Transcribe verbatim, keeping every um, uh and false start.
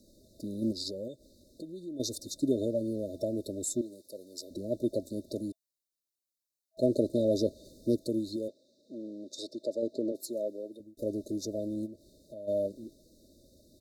tým, že keď vidíme, že v tých štyroch evanjeliách, dajme tomu, sú niektoré nezhody, napríklad v niektorých, konkrétne ale, že v niektorých je, čo sa týka Veľkej noci alebo období pred ukrižovaním,